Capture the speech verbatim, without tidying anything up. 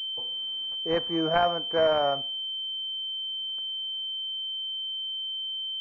if you haven't uh,